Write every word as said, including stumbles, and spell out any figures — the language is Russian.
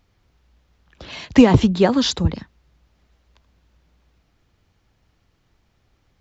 Ты офигела, что ли?